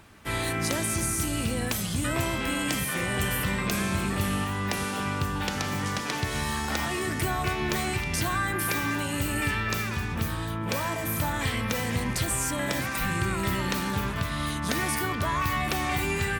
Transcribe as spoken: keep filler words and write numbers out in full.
Just to see if you'll be there for me. Are you gonna make time for me? What if I've been anticipating? Years go by that you